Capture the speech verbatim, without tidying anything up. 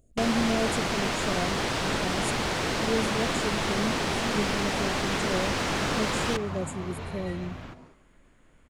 Then he narrated Felixstowe and asked, who was watching him through the beautiful open door, made sure that he was praying.